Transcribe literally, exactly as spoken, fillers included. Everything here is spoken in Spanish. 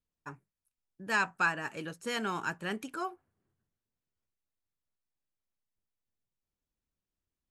Da para el Océano Atlántico.